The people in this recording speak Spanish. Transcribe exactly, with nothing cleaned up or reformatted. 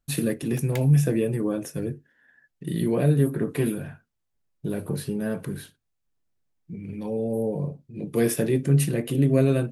chilaquiles no me sabían igual, ¿sabes? Igual yo creo que la, la cocina, pues, no, no puede salirte un chilaquil igual a la